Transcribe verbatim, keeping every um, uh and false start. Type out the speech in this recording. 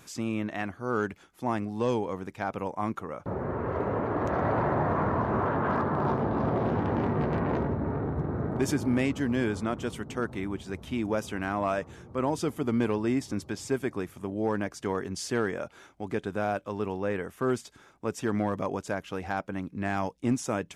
seen and heard flying low over the capital, Ankara. This is major news, not just for Turkey, which is a key Western ally, but also for the Middle East and specifically for the war next door in Syria. We'll get to that a little later. First, let's hear more about what's actually happening now inside